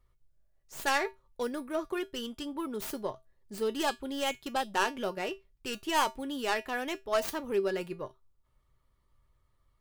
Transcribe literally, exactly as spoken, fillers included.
Sir, অনুগ্ৰহ কৰি পেইণ্টিংবোৰ নুচুব! যদি আপুনি ইয়াত কিবা দাগ লগায় তেতিয়া আপুনি ইয়াৰ কাৰণে পইচা ভৰিব লাগিব।